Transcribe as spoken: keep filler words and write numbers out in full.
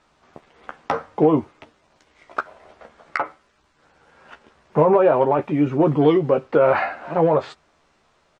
glue. Normally I would like to use wood glue, but uh, I don't want to